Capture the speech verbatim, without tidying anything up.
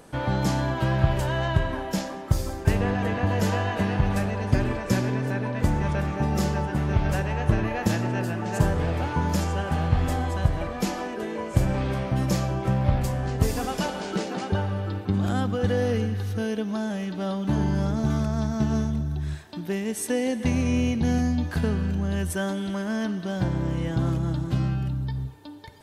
बेसेदि नोंखौ मोजां मोनबाय आं